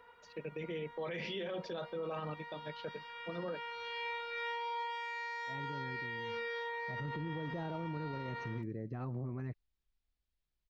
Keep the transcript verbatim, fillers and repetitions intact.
সেটা দেখে পরে গিয়ে হচ্ছে রাত্রেবেলা হানা দিতাম একসাথে, মনে পড়ে? একদম একদম। এখন তুমি বলতে আর আমার মনে পড়ে যাচ্ছে ধীরে ধীরে, যা ভ- মানে